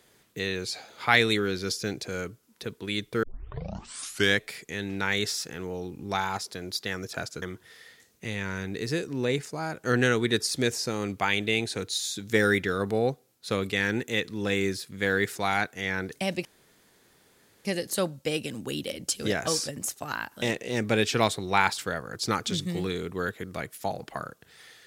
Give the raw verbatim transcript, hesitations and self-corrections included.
is highly resistant to, to bleed through, thick and nice, and will last and stand the test of time. And is it lay flat? Or no, no, we did Smith's Own binding, so it's very durable. So again, it lays very flat, and and because it's so big and weighted too, yes. It opens flat. Like. And, and but it should also last forever. It's not just mm-hmm. glued where it could like fall apart.